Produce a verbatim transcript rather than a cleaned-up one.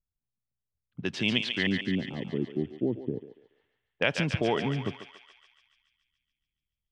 The team experiencing the outbreak will forfeit. That's important because